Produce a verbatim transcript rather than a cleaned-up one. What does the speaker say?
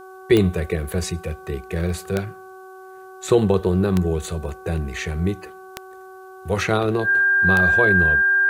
Pénteken feszítették keresztre, szombaton nem volt szabad tenni semmit, vasárnap már hajnal